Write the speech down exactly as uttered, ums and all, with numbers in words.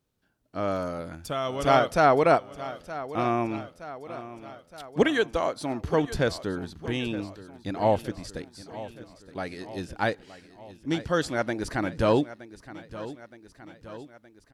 Uh, Ty, what Ty, up? Ty, what up? Ty, Ty, what up? Um, Ty, what up? What are your thoughts on protesters being in all fifty states? Like, is I, me personally, I think it's kind of dope. I think it's kind of dope. I think it's kind of dope.